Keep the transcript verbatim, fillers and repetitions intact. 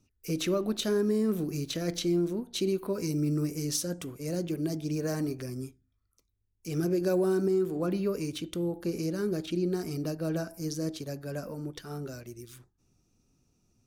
Ekiwagu ky'amenvu ekya kyenvu kiriko eminwe esatu era gyonna giriraaniganye. Emabega w'amenvu waliyo ekitooke era nga kirina endagala eza kiragala omutangaalirivu.